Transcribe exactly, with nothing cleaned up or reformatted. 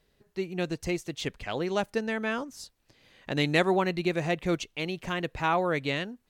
the, you know, the taste that Chip Kelly left in their mouths, and they never wanted to give a head coach any kind of power again.